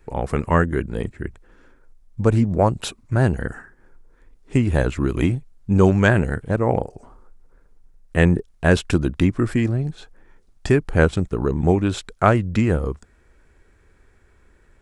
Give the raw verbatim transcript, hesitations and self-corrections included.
often are good-natured. But he wants manner. He has really no manner at all. And as to the deeper feelings, Tip hasn't the remotest idea of